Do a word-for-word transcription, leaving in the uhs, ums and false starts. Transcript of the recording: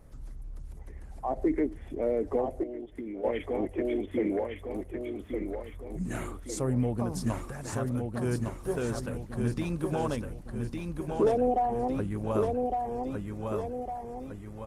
I think it's uh, golf balls being washed on the kitchen sink. No, sorry Morgan, it's not. Sorry Morgan, it's not. Thursday. Nadine, good morning. Nadine, good morning. Are you well? Are you well? Are you well?